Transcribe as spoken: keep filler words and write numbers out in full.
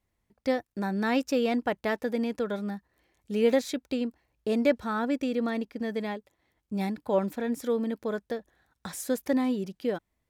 റ്റ് നന്നായി ചെയ്യാൻ പറ്റാത്തതിനെ തുടർന്ന് ലീഡർഷിപ്പ് ടീം എൻറെ ഭാവി തീരുമാനിക്കുന്നതിനാൽ ഞാൻ കോൺഫറൻസ് റൂമിന് പുറത്ത് അസ്വസ്ഥനായി ഇരിക്കുകാ.